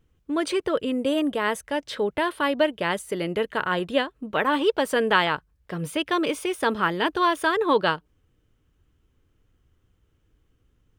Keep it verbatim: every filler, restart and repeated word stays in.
मुझे तो इंडेन गैस का छोटा फाइबर गैस सिलेंडर का आइडिया बड़ा ही पसंद आया। कम से कम इसे संभालना तो आसान होगा।